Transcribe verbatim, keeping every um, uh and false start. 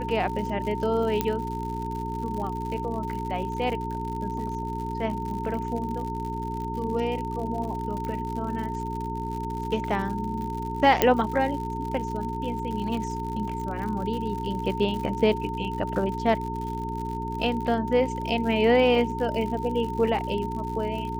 porque a pesar de todo ellos, tu muerte como que está ahí cerca. Entonces, o sea, es muy profundo tú ver como dos personas que están, o sea, lo más probable es que esas personas piensen en eso, en que se van a morir y en qué tienen que hacer, que tienen que aprovechar. Entonces, en medio de esto, esa película, ellos no pueden